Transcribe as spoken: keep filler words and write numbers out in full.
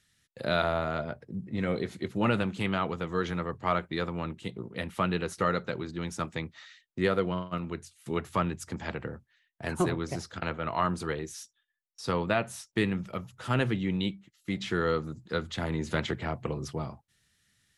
uh, you know, if, if one of them came out with a version of a product, the other one came and funded a startup that was doing something, the other one would, would fund its competitor. And so oh, it was okay. this kind of an arms race. So that's been a kind of a unique feature of, of Chinese venture capital as well.